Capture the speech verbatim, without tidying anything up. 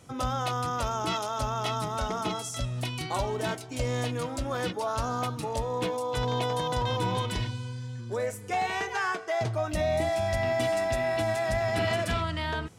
más, ahora tiene un nuevo amor. Pues quédate con él.